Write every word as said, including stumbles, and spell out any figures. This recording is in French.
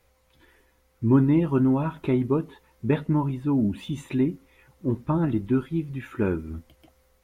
Monet, Renoir, Caillebotte, Berthe Morisot ou Sisley ont peint les deux rives du fleuve.